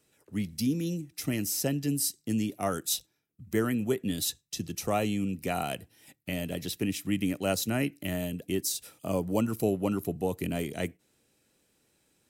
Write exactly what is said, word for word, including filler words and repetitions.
redeeming transcendence in the arts, bearing witness to the triune God. And I just finished reading it last night, and it's a wonderful, wonderful book. And I, I